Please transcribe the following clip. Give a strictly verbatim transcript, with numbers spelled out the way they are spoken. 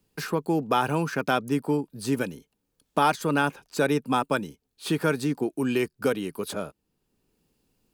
श्वको बाह्रौँ शताब्दीको जीवनी पार्श्वनाथ चरितमा पनि शिखरजीको उल्लेख गरिएको छ।